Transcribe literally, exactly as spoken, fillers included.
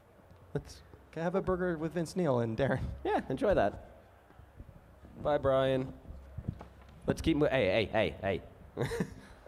Let's have a burger with Vince Neil and Darren. Yeah, enjoy that. Bye, Brian. Let's keep moving. Hey, hey, hey, hey.